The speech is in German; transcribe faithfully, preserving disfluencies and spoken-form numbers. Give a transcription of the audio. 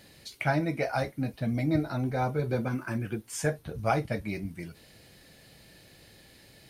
Ist keine geeignete Mengenangabe, wenn man ein Rezept weitergeben will.